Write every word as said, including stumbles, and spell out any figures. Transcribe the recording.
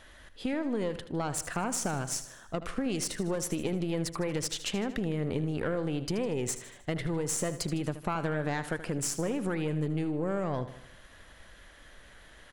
Here lived Las Casas, a priest who was the Indians' greatest champion in the early days, and who is said to be the father of African slavery in the New World.